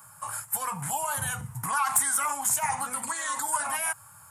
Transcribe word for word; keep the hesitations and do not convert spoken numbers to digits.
for the boy that blocked his own shot with the wind going down.